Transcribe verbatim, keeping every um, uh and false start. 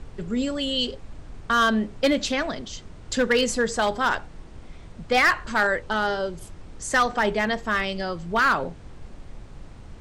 really um, in a challenge to raise herself up. That part of self-identifying of, wow,